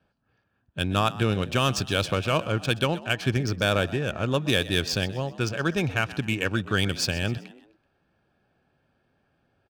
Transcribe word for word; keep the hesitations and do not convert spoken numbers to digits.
and not doing what John suggests, which I don't actually think is a bad idea. I love the idea of saying, well, does everything have to be every grain of sand?